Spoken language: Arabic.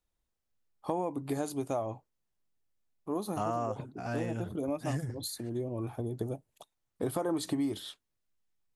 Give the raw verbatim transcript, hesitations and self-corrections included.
هو بالجهاز بتاعه الفلوس هتفرق، اه هي ايوه. هتفرق مثلا في نص مليون ولا حاجة كده. الفرق مش كبير.